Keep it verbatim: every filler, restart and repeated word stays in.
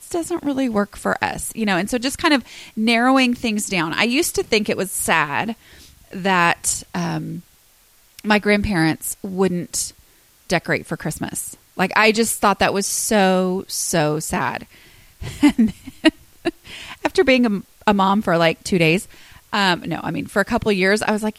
doesn't really work for us, you know? And so just kind of narrowing things down. I used to think it was sad that um, my grandparents wouldn't decorate for Christmas. Like, I just thought that was so, so sad. And after being a, a mom for like two days, um, no, I mean, for a couple of years, I was like,